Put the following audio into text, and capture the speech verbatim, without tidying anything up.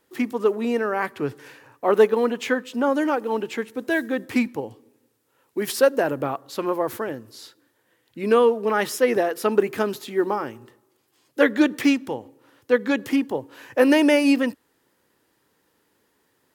People that we interact with. Are they going to church? No, they're not going to church, but they're good people. We've said that about some of our friends. You know, when I say that, somebody comes to your mind. They're good people. They're good people. And they may even